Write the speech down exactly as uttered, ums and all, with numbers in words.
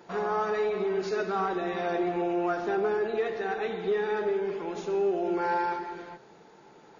عليهم سبع ليال وثمانية أيام حسوما